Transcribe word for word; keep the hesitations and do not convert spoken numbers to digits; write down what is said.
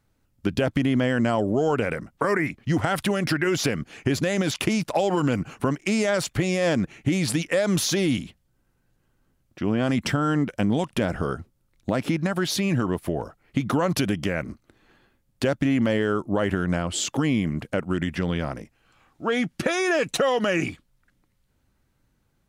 The deputy mayor now roared at him. "Brody, you have to introduce him. His name is Keith Olbermann from E S P N. He's the M C." Giuliani turned and looked at her like he'd never seen her before. He grunted again. Deputy Mayor Reiter now screamed at Rudy Giuliani. "Repeat it to me!"